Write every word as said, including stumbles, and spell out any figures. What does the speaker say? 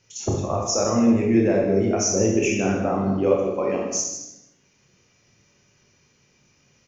تا افسران نیروی دریایی اسلحه کشیدند و عملیات به پایان رسید.